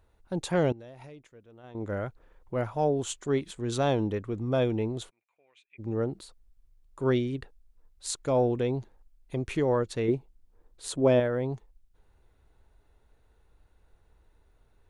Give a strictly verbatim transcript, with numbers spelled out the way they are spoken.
and turn their hatred and anger where whole streets resounded with moanings from coarse ignorance, greed, scolding, impurity, swearing.